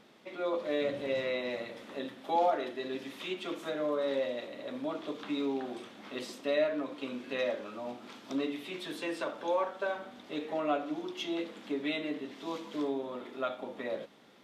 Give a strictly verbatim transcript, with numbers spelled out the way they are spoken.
È, è, è il cuore dell'edificio, però è, è molto più esterno che interno, no? Un edificio senza porta e con la luce che viene da tutta la coperta.